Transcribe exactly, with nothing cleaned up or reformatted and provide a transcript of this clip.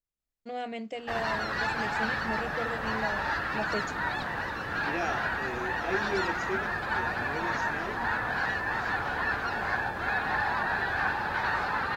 nuevamente la- las elecciones, no recuerdo bien la, la fecha. Mirá, eh, hay elecciones eh, a nivel nacional